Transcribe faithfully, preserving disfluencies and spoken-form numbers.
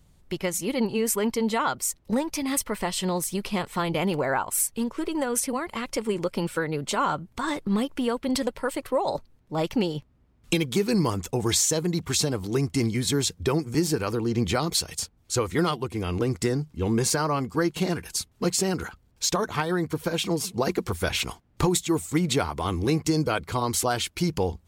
Because you didn't use LinkedIn Jobs. LinkedIn has professionals you can't find anywhere else, including those who aren't actively looking for a new job, but might be open to the perfect role, like me. In a given month, over seventy percent of LinkedIn users don't visit other leading job sites. So if you're not looking on LinkedIn, you'll miss out on great candidates, like Sandra. Start hiring professionals like a professional. Post your free job on linkedin dot com slash people